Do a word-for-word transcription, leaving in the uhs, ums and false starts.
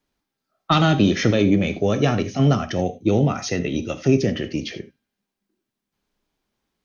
阿拉比是位于美国亚利桑那州尤马县的一个非建制地区。